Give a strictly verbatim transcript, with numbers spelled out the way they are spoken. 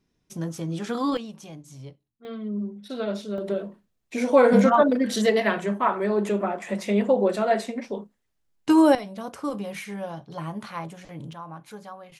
型的剪辑，就是恶意剪辑。嗯，是的，是的，对，就是或者说你知道，就专门就只剪那两句话，没有就把全前因后果交代清楚。对，你知道，特别是蓝台，就是你知道吗？浙江卫视